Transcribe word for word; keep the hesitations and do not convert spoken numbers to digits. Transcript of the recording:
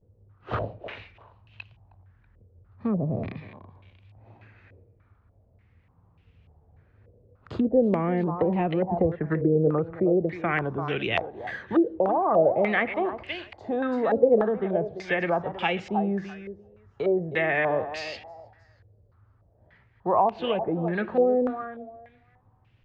Keep in mind that they have a reputation for being the most creative sign of the zodiac. We are, and I think, too, I think another thing that's said about the Pisces is that we're also like a unicorn.